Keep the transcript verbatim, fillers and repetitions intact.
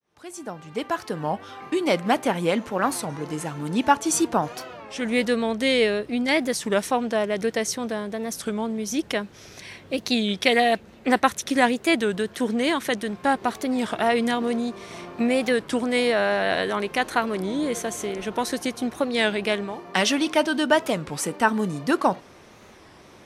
Président du département, une aide matérielle pour l'ensemble des harmonies participantes. Je lui ai demandé une aide sous la forme de la dotation d'un instrument de musique et qui, qui a la, la particularité de, de tourner, en fait, de ne pas appartenir à une harmonie, mais de tourner euh, dans les quatre harmonies. Et ça, c'est, je pense que c'est une première également. Un joli cadeau de baptême pour cette harmonie de Canton.